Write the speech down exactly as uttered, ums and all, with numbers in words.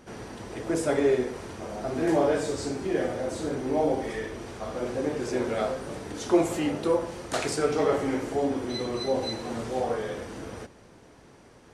E questa che andremo adesso a sentire è una canzone di un uomo che apparentemente sembra sconfitto, ma che se la gioca fino in fondo, fino dove può, fino come può.